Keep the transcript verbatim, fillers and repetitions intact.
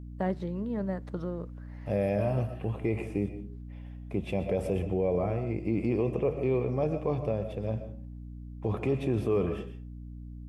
Tadinho, né? Tudo. É, porque que se que tinha peças boas lá e, e, e outra, e o mais importante, né? Por que tesouros?